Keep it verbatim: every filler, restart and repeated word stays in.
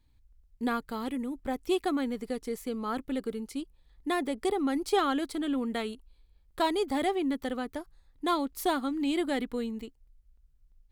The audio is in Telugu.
నా కారును ప్రత్యేకమైనదిగా చేసే మార్పుల గురించి నా దగ్గర మంచి ఆలోచనలు ఉండాయి, కానీ ధర విన్న తర్వాత నా ఉత్సాహం నీరుగారిపోయింది.